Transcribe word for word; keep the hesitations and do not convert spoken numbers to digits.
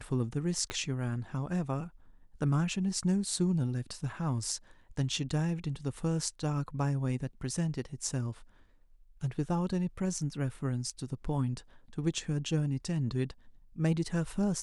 Full of the risk she ran, however, the Marchioness no sooner left the house than she dived into the first dark byway that presented itself, and without any present reference to the point to which her journey tended, made it her first